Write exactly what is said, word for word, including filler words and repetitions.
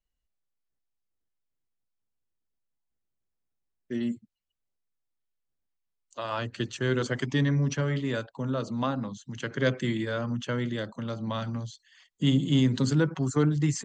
Sí. Ay, qué chévere. O sea que tiene mucha habilidad con las manos, mucha creatividad, mucha habilidad con las manos. Y, y entonces le puso el diseño